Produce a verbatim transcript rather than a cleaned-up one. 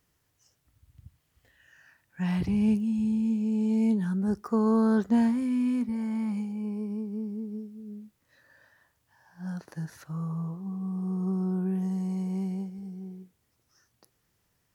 Riding in on the cold night air of the forest.